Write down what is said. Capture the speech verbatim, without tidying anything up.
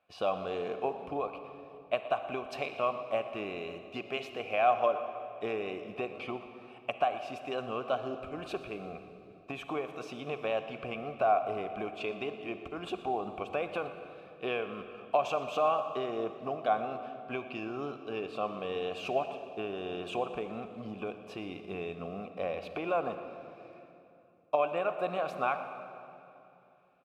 som øh, ung purk, at der blev talt om, at øh, det bedste herrehold øh, i den klub, at der eksisterede noget, der hed pølsepenge. Det skulle efter sigende være de penge, der øh, blev tjent ind i pølseboden på stadion, øh, og som så øh, nogle gange blev givet øh, som øh, sort, øh, sorte penge i løn til øh, nogle af spillerne. Og netop den her snak